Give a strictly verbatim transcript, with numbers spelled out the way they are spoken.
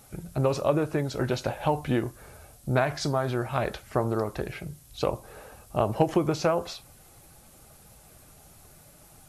And those other things are just to help you maximize your height from the rotation. So um, hopefully this helps.